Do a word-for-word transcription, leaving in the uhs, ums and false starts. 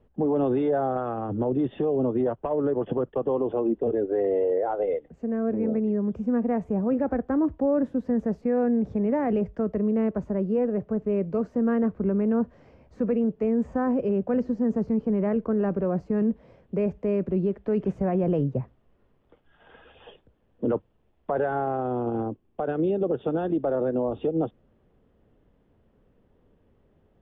Muy buenos días, Mauricio. Buenos días, Paula, y por supuesto a todos los auditores de A D N. Senador, bienvenido. Muchísimas gracias. Oiga, partamos por su sensación general. Esto termina de pasar ayer, después de dos semanas por lo menos súper intensas. Eh, ¿Cuál es su sensación general con la aprobación de este proyecto y que se vaya a ley ya? Bueno, para, para mí en lo personal y para Renovación Nacional,